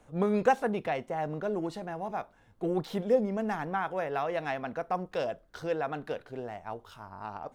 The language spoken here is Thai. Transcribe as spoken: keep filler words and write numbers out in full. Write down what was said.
มึงก็สนิทกับไอ้แจมึงก็รู้ใช่ไหมว่าแบบกูคิดเรื่องนี้มานานมากเว้ยแล้วยังไงมันก็ต้องเกิดขึ้นแล้วมันเกิดขึ้นแล้วครับ